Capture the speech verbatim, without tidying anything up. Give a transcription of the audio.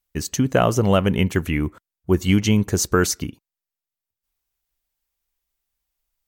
his two thousand eleven interview with Eugene Kaspersky.